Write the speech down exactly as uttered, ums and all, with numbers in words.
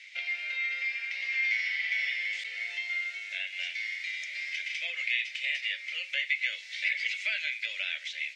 And uh, took the motorcade candy of a little baby goat. And it was the funnest looking goat I ever seen.